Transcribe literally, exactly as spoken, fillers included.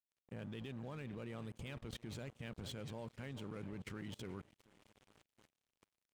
And they didn't want anybody on the campus because that campus has all kinds of redwood trees that were